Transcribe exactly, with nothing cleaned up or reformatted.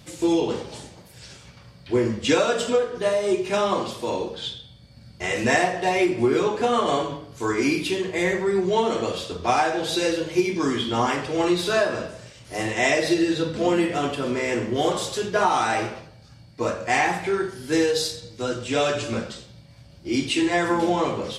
fully. When Judgment Day comes, folks, and that day will come for each and every one of us. The Bible says in Hebrews nine twenty-seven, and as it is appointed unto man once to die, but after this the judgment. Each and every one of us